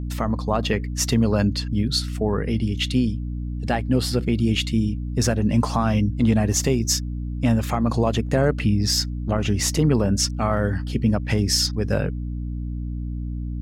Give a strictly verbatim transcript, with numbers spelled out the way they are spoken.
pharmacologic stimulant use for A D H D. The diagnosis of A D H D is at an incline in the United States, and the pharmacologic therapies, largely stimulants, are keeping up pace with it.